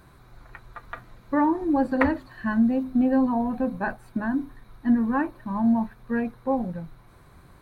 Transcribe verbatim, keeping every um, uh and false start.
Brown was a left-handed middle-order batsman and a right-arm off-break bowler.